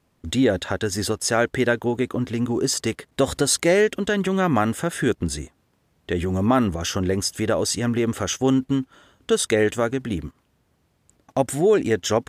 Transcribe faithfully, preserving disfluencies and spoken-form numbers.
Studiert hatte sie Sozialpädagogik und Linguistik, doch das Geld und ein junger Mann verführten sie. Der junge Mann war schon längst wieder aus ihrem Leben verschwunden, das Geld war geblieben. Obwohl ihr Job